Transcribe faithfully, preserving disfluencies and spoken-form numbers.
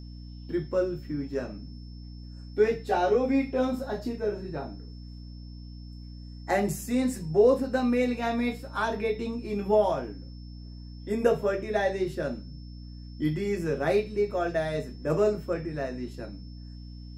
Triple fusion. तो ये चारों भी टर्म्स अच्छी तरह से जान लो। And since both the male gametes are getting involved in the fertilisation, it is rightly called as double fertilization.